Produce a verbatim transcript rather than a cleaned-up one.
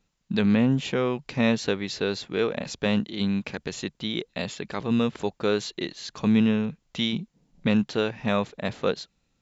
dementia care services will expand in capacity as the government focuses its community mental health efforts